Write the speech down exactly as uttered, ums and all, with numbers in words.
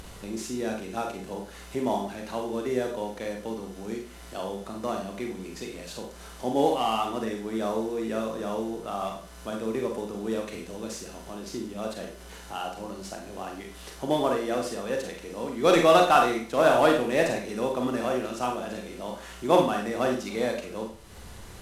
領事啊，其他祈禱，希望係透過呢一個嘅佈道會，有更多人有機會認識耶穌，好唔好啊？我哋會有有有啊，為到呢個佈道會有祈禱嘅時候，我哋先至一齊啊討論神嘅話語，好唔好？我哋有時候一齊祈禱。如果你覺得隔離左右可以同你一齊祈禱，咁你可以兩三個人一齊祈禱。如果唔係，你可以自己嘅祈禱。